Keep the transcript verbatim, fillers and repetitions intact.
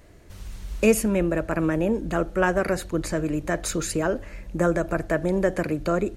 És membre permanent del Pla de Responsabilitat Social del Departament de Territori